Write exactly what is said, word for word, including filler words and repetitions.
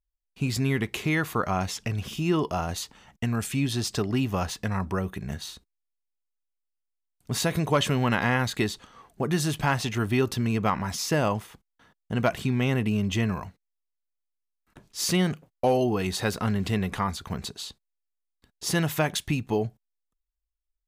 He's near to care for us and heal us and refuses to leave us in our brokenness. The second question we want to ask is, what does this passage reveal to me about myself and about humanity in general? Sin always has unintended consequences. Sin affects people